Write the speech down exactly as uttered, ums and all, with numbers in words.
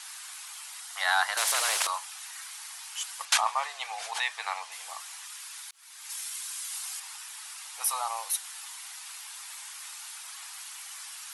いやー、減らさないと。ちょっとあまりにもおデブなので今。そう、あの